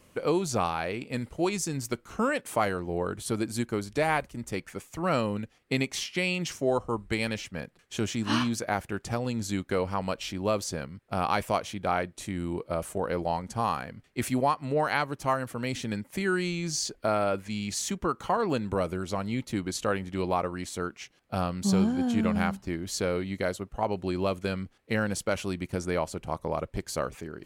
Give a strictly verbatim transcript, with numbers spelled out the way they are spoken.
Ozai and poisons the current Fire Lord so that Zuko's dad can take the throne in exchange for her banishment. So she leaves after telling Zuko how much she loves him. Uh, I thought she died too uh, for a long time. If you want more Avatar information and theories, uh, the Super Carlin Brothers on YouTube is starting to do a lot of research um, so Whoa. that you don't have to. So you guys would probably love them, Aaron especially, because they also talk a lot of Pixar theory.